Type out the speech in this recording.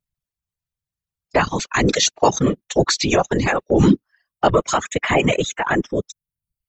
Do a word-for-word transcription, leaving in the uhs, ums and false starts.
Darauf angesprochen, druckste Jochen herum, aber brachte keine echte Antwort.